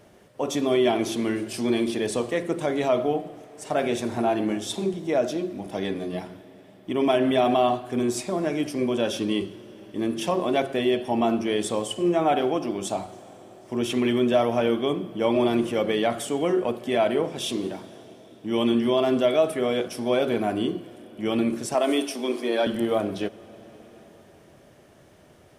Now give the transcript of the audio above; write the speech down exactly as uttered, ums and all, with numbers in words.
어찌 너희 양심을 죽은 행실에서 깨끗하게 하고 살아계신 하나님을 섬기게 하지 못하겠느냐. 이로 말미암아 그는 새 언약의 중보자시니 이는 첫 언약 때의 범한 죄에서 속량하려고 주구사 부르심을 입은 자로 하여금 영원한 기업의 약속을 얻게 하려 하심이라. 유언은 유언한 자가 되어야, 죽어야 되나니 유언은 그 사람이 죽은 후에야 유효한즉